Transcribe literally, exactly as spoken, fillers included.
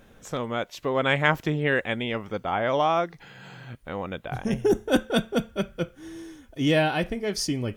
so much, but when I have to hear any of the dialogue, I want to die. Yeah, I think I've seen like